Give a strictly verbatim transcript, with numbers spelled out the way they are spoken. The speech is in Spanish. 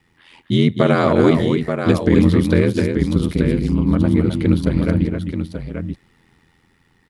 Y para hoy, hoy para les pedimos a ustedes, les pedimos a ustedes, unos masajeros que nos trajeran, que nos trajeran